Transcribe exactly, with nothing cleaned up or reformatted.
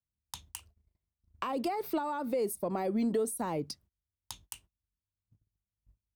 I get flower vase for my window side.